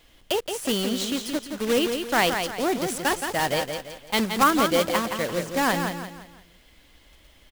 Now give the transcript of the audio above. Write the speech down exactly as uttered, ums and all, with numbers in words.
It seems she took great fright or disgust at it, and vomited after it was done.